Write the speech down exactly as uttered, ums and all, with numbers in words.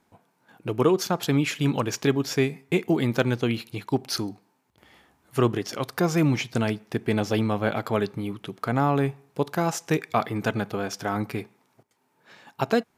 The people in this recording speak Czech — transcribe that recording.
Do budoucna přemýšlím o distribuci i u internetových knihkupců. V rubrice Odkazy můžete najít tipy na zajímavé a kvalitní YouTube kanály, podcasty a internetové stránky. A teď